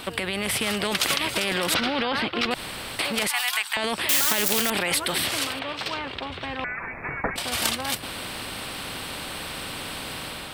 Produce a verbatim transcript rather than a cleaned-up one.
lo que viene siendo eh, los muros y ya se han detectado algunos restos.